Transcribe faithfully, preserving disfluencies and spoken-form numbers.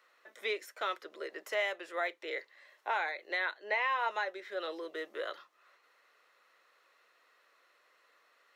fixed comfortably. The tab is right there. All right, now, now I might be feeling a little bit better.